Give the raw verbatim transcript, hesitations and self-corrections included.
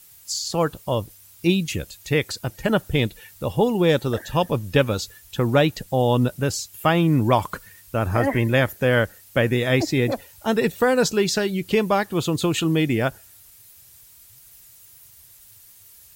sort of idiot takes a tin of paint the whole way to the top of Divis to write on this fine rock that has been left there by the Ice Age? And in fairness, Lisa, you came back to us on social media.